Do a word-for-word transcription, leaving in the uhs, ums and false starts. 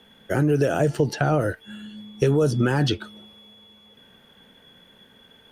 under the Eiffel Tower. It was magical.